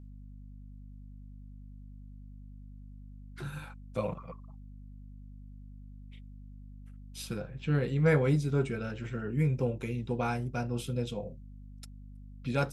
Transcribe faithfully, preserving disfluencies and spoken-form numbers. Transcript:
懂了。是的，就是因为我一直都觉得，就是运动给你多巴胺，一般都是那种比较